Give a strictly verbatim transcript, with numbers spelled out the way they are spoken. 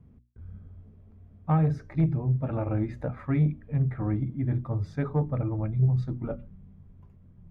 Ha escrito para la revista Free Inquiry y del Consejo para el Humanismo Secular.